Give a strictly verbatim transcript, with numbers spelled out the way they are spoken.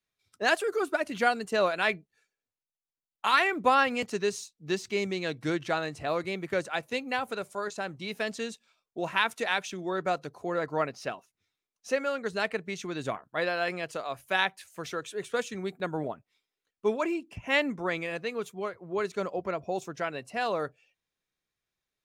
And that's where it goes back to Jonathan Taylor. And I, I am buying into this, this game being a good Jonathan Taylor game, because I think now for the first time, defenses will have to actually worry about the quarterback run itself. Sam Ehlinger's not going to beat you with his arm, right? I think that's a, a fact for sure, especially in week number one. But what he can bring, and I think it's what, what is going to open up holes for Jonathan Taylor,